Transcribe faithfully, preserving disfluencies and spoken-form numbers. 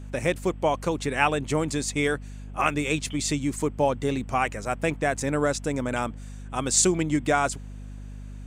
The head football coach at Allen joins us here on the H B C U Football Daily Podcast. I think that's interesting. I mean, I'm I'm assuming you guys